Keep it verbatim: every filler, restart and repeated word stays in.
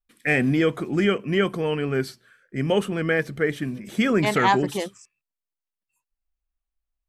and neo neo neocolonialist emotional emancipation healing and circles. Advocates.